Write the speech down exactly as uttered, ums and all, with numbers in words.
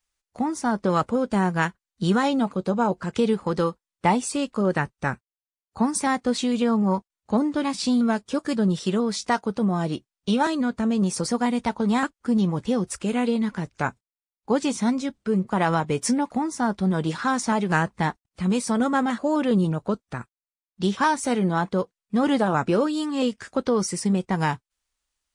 コンサートはポーターが祝いの言葉をかけるほど大成功だった。コンサート終了後、コンドラシンは極度に疲労したこともあり、祝いのために注がれたコニャックにも手をつけられなかった。ごじさんじゅっぷんからは別のコンサートのリハーサルがあったためそのままホールに残った。リハーサルの後、ノルダは病院へ行くことを勧めたが、